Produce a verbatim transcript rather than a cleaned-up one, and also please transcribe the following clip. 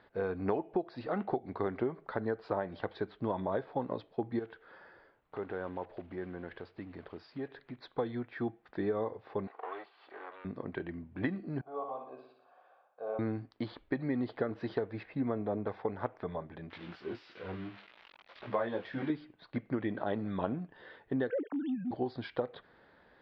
äh, Notebook sich angucken könnte. Kann jetzt sein. Ich habe es jetzt nur am iPhone ausprobiert. Könnt ihr ja mal probieren, wenn euch das Ding interessiert. Gibt es bei YouTube. Wer von euch ähm, unter den blinden Hörern ist. Ähm, ich bin mir nicht ganz sicher, wie viel man dann davon hat, wenn man blindlings ist. Ähm, weil natürlich, es gibt nur den einen Mann in der großen Stadt.